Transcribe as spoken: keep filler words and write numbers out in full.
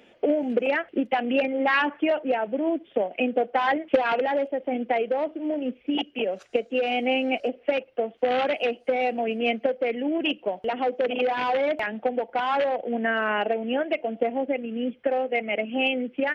Umbria y también Lacio y Abruzzo. En total se habla de sesenta y dos municipios que tienen efectos por este movimiento telúrico. Las autoridades han convocado una reunión de consejos de ministros de emergencia